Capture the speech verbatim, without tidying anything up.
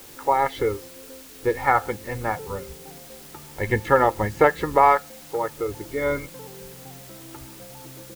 clashes that happen in that room. I can turn off my section box, select those again,